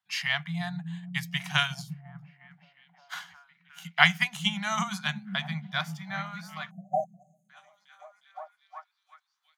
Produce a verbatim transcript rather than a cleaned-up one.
champion is because he, I think he knows, and I think Dusty knows, like,